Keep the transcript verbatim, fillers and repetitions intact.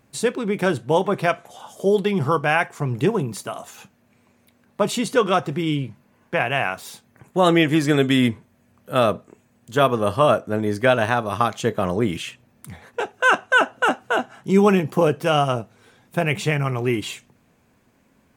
simply because Boba kept holding her back from doing stuff. But she still got to be badass. Well, I mean, if he's going to be uh, Jabba the Hutt, then he's got to have a hot chick on a leash. You wouldn't put uh, Fennec Shand on a leash.